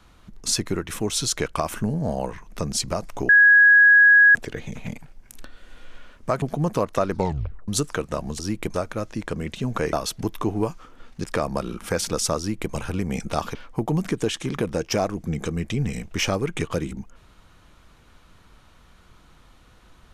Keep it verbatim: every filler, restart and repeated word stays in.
Security forces के काफलों और तंजीबात को रहे हैं। पाक हुकूमत और तालिबान नामजद करदा मुज़ाजी के मुज़ाकराती कमेटियों का इजलास बुध को हुआ, जिसका अमल फैसला साजी के मरहले में दाखिल। हुकूमत की तश्कील करदा चार रुकनी कमेटी ने पेशावर के करीब